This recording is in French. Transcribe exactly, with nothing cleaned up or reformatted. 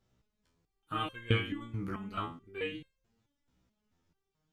un rue Avion Blandin, Bay